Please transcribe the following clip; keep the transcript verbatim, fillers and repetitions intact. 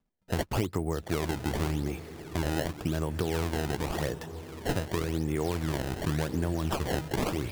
That paperwork loaded behind me, and a locked metal door rolled overhead, separating the ordinary from what no one could hope to see.